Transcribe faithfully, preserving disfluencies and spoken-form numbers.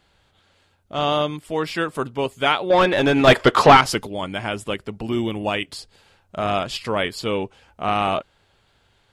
um, four shirt for both that one and then like the classic one that has like the blue and white uh, stripe. So uh,